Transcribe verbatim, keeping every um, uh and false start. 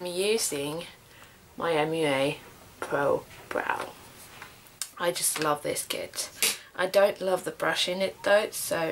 I'm using my M U A Pro Brow. I just love this kit. I don't love the brush in it though, so